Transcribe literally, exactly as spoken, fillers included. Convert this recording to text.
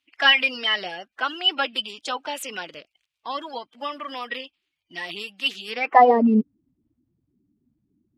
ಕಾರ್ಡಿನ ಮ್ಯಾಲ ಕಮ್ಮಿ ಬಡ್ಡಿಗೆ ಚೌಕಾಸಿ ಮಾಡ್ದೆ. ಅವ್ರು ಒಪ್ಕೊಂಡ್ರು ನೋಡ್ರಿ. ನಾ ಹೀಗೆ ಹೀರೆಕಾಯಿ ಆಗಿನಿ.